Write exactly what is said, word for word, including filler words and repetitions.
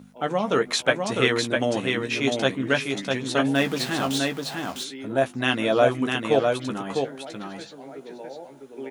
I rather expect I rather to hear in the morning that she has taken refuge in some neighbour's house, house and left Nanny alone with Nanny the corpse tonight.